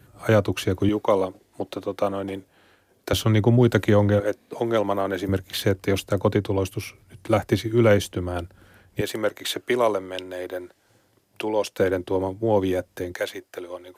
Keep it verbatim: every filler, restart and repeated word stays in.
ajatuksia kuin Jukalla, mutta tota noin, niin tässä on niin kuin muitakin ongelmia. Ongelmana on esimerkiksi se, että jos tämä kotituloistus nyt lähtisi yleistymään, niin esimerkiksi se pilalle menneiden tulosteiden tuoma muovijätteen käsittely on niin